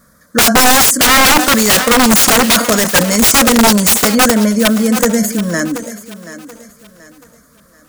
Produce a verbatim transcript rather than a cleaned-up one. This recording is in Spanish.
Lo administraba la autoridad provincial bajo dependencia del Ministerio de Medio Ambiente de Finlandia.